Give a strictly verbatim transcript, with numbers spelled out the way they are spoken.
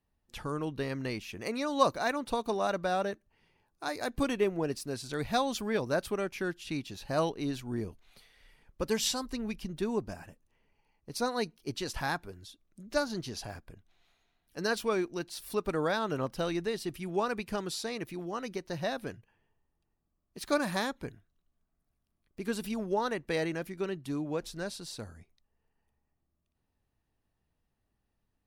Eternal damnation. And, you know, look, I don't talk a lot about it. I, I put it in when it's necessary. Hell's real. That's what our church teaches. Hell is real. But there's something we can do about it. It's not like it just happens. It doesn't just happen. And that's why let's flip it around, and I'll tell you this. If you want to become a saint, if you want to get to heaven, it's going to happen. Because if you want it bad enough, you're going to do what's necessary.